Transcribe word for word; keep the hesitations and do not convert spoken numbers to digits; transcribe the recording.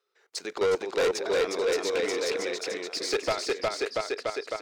to the global data analytics community. Sit back, sit back, sit back, sit back, sit back.